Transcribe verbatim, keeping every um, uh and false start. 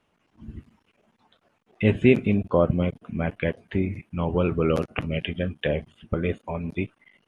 A scene in Cormac McCarthy's novel "Blood Meridian" takes place on the